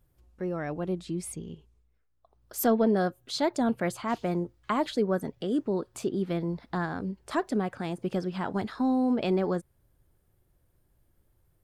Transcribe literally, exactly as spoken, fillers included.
Briora, what did you see? So when the shutdown first happened, I actually wasn't able to even um, talk to my clients because we had went home and it was